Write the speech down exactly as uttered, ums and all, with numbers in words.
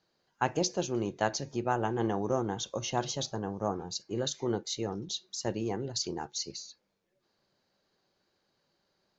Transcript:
Aquestes unitats equivalen a neurones o xarxes de neurones i les connexions serien les sinapsis.